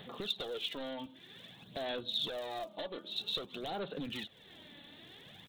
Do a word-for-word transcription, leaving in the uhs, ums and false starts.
crystal as strong as uh, others. So Lattice Energy's